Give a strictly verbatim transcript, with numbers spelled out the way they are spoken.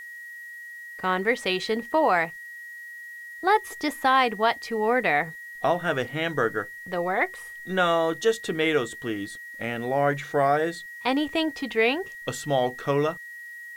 Conversation four. Let's decide what to order. I'll have a hamburger. The works? No, just tomatoes, please. And large fries. Anything to drink? A small cola.